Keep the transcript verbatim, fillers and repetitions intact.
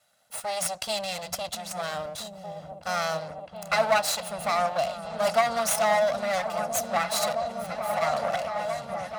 free zucchini in a teacher's lounge. Um, I watched it from far away. Like almost all Americans watched it from far away.